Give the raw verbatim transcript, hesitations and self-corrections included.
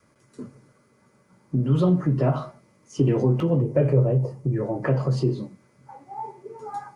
Douze ans plus tard, c'est le retour des Packerettes durant quatre saisons.